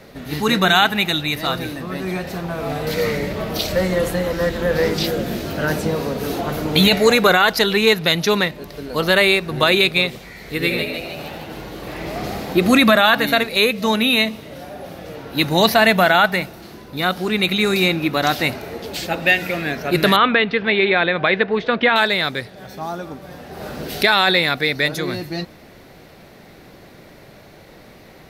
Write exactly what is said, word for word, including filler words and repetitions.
ये पूरी बारात निकल रही है साथ ही। ये पूरी बारात चल रही है इस बेंचों में। और ज़रा ये भाई एक है, ये देखें, ये पूरी बारात है, सिर्फ एक दो नहीं है, ये बहुत सारे बारात हैं यहाँ पूरी निकली हुई है इनकी बारातें सब बेंचों में। ये तमाम बेंचेस में यही हाल है। मैं भाई से पूछता हूँ क्या हाल है यहाँ पे, क्या हाल है यहाँ पे बेंचों में?